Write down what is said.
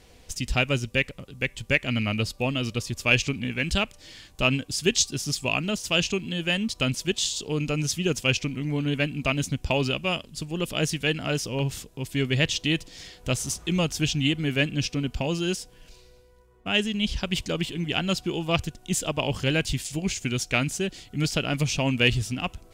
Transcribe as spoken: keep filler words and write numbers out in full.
dass die teilweise back, back to back aneinander spawnen, also dass ihr zwei Stunden Event habt, dann switcht, ist es woanders zwei Stunden Event, dann switcht und dann ist wieder zwei Stunden irgendwo ein Event und dann ist eine Pause. Aber sowohl auf Icy Vein als auch auf, auf WoW Hedge steht, dass es immer zwischen jedem Event eine Stunde Pause ist. Weiß ich nicht, habe ich glaube ich irgendwie anders beobachtet, ist aber auch relativ wurscht für das Ganze. Ihr müsst halt einfach schauen, welche sind ab.